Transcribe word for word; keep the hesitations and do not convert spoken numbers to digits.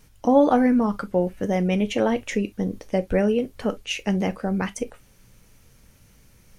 All are remarkable for their miniature-like treatment, their brilliant touch, and their chromatic